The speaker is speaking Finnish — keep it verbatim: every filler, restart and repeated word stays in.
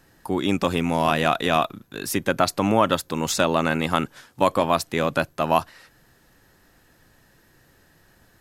kuin intohimoa ja, ja sitten tästä on muodostunut sellainen ihan vakavasti otettava